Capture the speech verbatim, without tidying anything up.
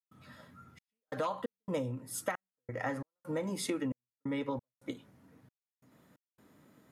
She adopted the name Stanford as one of many pseudonyms for Mabel Busby.